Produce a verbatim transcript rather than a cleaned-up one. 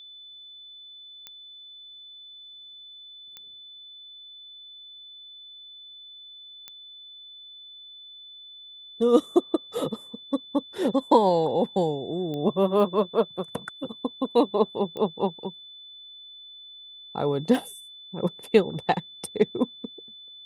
Oh, oh, ooh. I would I would feel bad too.